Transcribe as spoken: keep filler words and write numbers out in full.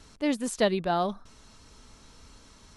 There's the study bell.